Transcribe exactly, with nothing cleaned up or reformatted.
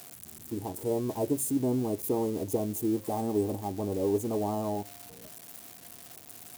We have him. I can see them, like, throwing a Gen two banner. We haven't had one of those in a while.